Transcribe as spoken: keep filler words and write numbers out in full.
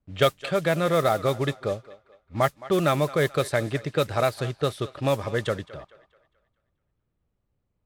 ଯକ୍ଷଗାନର ରାଗଗୁଡ଼ିକ ମାଟ୍ଟୁ ନାମକ ଏକ ସାଙ୍ଗୀତିକ ଧାରା ସହିତ ସୂକ୍ଷ୍ମ ଭାବେ ଜଡ଼ିତ ।